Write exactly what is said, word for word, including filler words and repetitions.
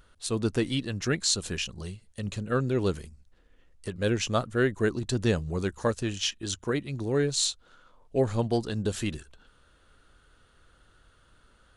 so that they eat and drink sufficiently and can earn their living. It matters not very greatly to them whether Carthage is great and glorious or humbled and defeated.